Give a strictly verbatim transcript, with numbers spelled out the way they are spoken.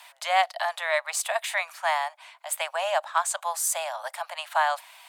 debt under a restructuring plan as they weigh a possible sale. The company filed